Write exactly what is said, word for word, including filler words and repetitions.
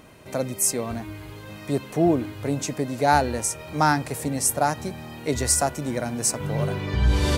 tradizione. Pietpoul, principe di Galles, ma anche finestrati e gessati di grande sapore.